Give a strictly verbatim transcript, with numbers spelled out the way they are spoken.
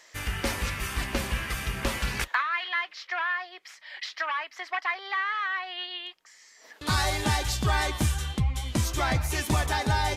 I like stripes. Stripes is what I like. I like stripes. Stripes is what I like.